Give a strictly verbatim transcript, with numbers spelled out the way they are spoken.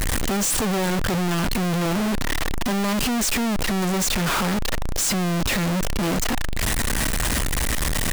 this the will could not endure, and liking strength to resist her heart soon turned the attack.